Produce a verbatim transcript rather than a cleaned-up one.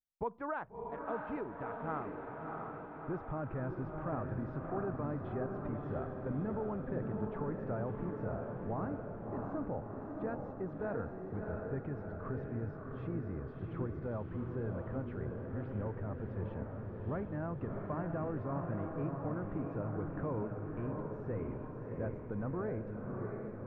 Book direct at L Q dot com. This podcast is proud to be supported by Jets Pizza, the number one pick in Detroit-style pizza. Why? It's simple. Jets is better. With the thickest, crispiest, cheesiest Detroit-style pizza in the country, there's no competition. Right now, get five dollars off any eight-corner pizza with code eight save. That's the number eight.